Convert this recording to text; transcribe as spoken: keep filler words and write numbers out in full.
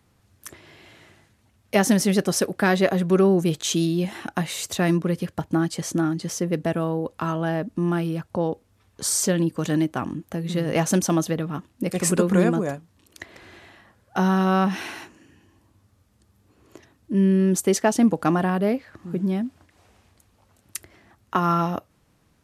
Já si myslím, že to se ukáže, až budou větší, až třeba jim bude těch patnáct šestnáct, že si vyberou, ale mají jako silný kořeny tam. Takže hmm. já jsem sama zvědavá, jak, jak to budou vnímat. Jak se to projevuje? Uh, mm, stejská se jim po kamarádech hodně. A